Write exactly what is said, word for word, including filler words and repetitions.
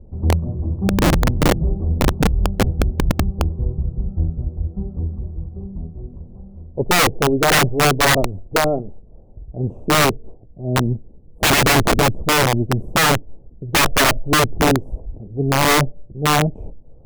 Okay, so we got our drawer bottoms done and shaped and followed into each one. You can see we've got that three-piece veneer match